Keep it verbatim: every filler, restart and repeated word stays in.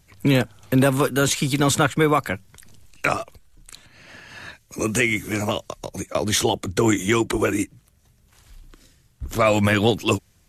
Ja, en daar, daar schiet je dan 's nachts mee wakker? Ja. Dan denk ik weer al, al, die, al die slappe dode jopen waar die vrouwen mee rondlopen.